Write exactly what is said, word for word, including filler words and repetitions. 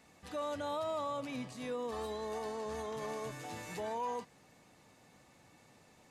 この道を僕